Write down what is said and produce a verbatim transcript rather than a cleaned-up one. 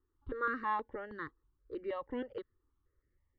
Pema ha kron na aduɔkron.